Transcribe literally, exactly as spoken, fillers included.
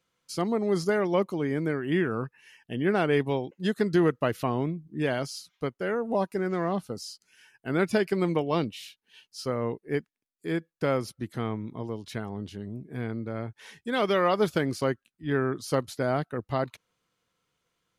someone was there locally in their ear, and you're not able, you can do it by phone, yes, but they're walking in their office and they're taking them to lunch. So it, it does become a little challenging. And, uh, you know, there are other things like your Substack or podcast